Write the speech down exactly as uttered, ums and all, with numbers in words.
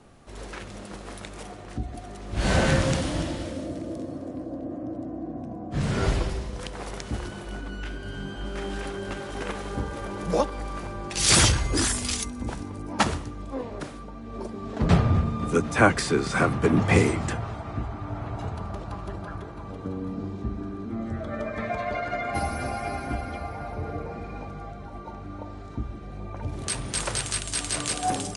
The taxes have been paid.